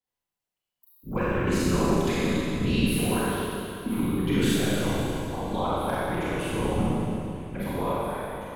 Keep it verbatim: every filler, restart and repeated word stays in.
When there is no particular need for it, you would reduce that from a lot of factory jobs to a one. If a lot of factory